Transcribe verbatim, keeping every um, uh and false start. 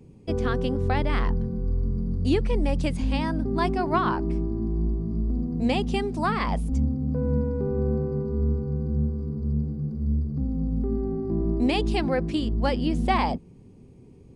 The Talking Fred app. You can make his hand like a rock. Make him blast. Make him repeat what you said.